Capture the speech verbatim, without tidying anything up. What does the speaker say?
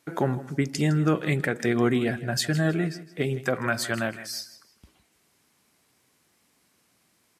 compitiendo en categorías nacionales e internacionales.